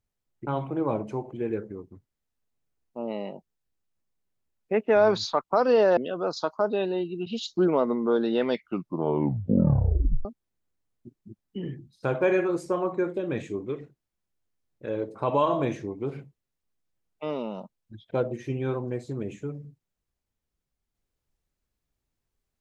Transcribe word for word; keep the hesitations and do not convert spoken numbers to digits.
Bir Tantuni vardı. Çok güzel yapıyordu. Hmm. Peki abi Hı. Sakarya, ya ben Sakarya ile ilgili hiç duymadım böyle yemek kültürü. Sakarya'da ıslama köfte meşhurdur. Ee, kabağı meşhurdur. Hmm. Başka düşünüyorum nesi meşhur?